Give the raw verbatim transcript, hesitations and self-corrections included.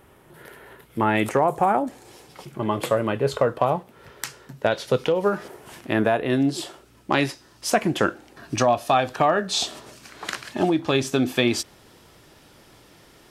My draw pile, I'm sorry, my discard pile, that's flipped over, and that ends my second turn. Draw five cards, and we place them face